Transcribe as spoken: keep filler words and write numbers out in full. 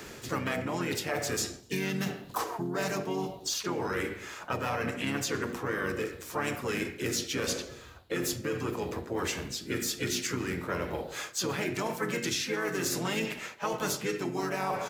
From Magnolia, Texas, incredible story about an answer to prayer that, frankly, is just, it's biblical proportions. It's, it's truly incredible. So, hey, don't forget to share this link. Help us get the word out.